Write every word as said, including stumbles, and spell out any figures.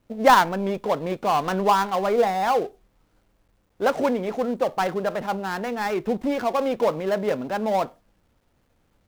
ทุกอย่างมันมีกฎมีกรอบมันวางเอาไว้แล้วแล้วคุณอย่างนี้คุณจบไปคุณจะไปทำงานได้ไงทุกที่เขาก็มีกฎมีระเบียบเหมือนกันหมด